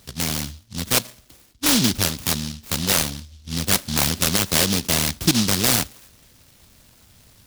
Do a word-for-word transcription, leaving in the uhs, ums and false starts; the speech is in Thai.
มานะครับไม่มีทองคำสำรองนะครับหมายความว่าสหรัฐอเมริกาพิมพ์ดอลลาร์